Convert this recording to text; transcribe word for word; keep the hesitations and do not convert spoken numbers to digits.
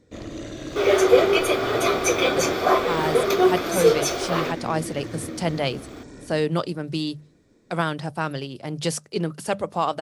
has had COVID. She had to isolate for ten days. So not even be around her family and just in a separate part of